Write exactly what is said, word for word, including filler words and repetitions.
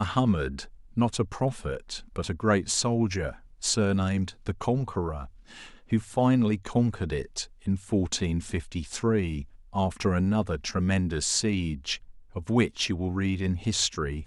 Muhammad, not a prophet, but a great soldier, surnamed the Conqueror, who finally conquered it in fourteen fifty-three after another tremendous siege, of which you will read in history